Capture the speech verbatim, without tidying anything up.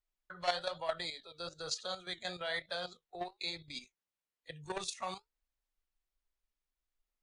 by the body, so this distance we can write as O A B. It goes from